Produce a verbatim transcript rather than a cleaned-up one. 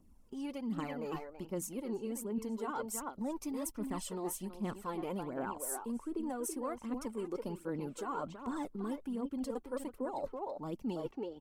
You didn't hire me because you didn't use LinkedIn Jobs. LinkedIn has professionals you can't find anywhere else, including those who aren't actively looking for a new job, but might be open to the perfect role, like me.